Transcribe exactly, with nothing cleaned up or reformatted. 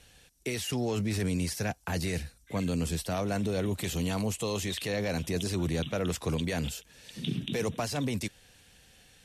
es su voz, viceministra, ayer, cuando nos estaba hablando de algo que soñamos todos, y es que haya garantías de seguridad para los colombianos. Pero pasan veinticuatro